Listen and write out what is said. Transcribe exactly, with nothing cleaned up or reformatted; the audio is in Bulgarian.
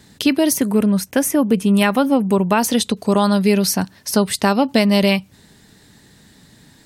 киберсигурността се обединяват в борба срещу коронавируса, съобщава Б Н Р.